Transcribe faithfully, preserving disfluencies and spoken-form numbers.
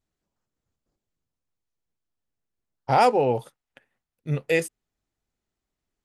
Pavo. No, es